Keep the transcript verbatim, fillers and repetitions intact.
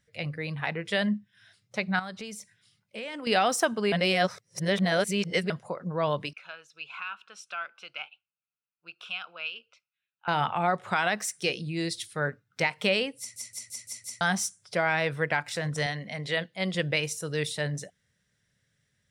and green hydrogen technologies. And we also believe there's no is an important role because we have to start today. We can't wait. Uh, our products get used for decades. Must drive reductions in engine, engine-based solutions.